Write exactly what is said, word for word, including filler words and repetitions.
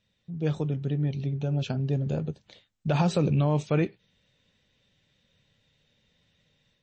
بياخد البريمير ليج، ده مش عندنا ده ابدا. ده حصل ان هو فريق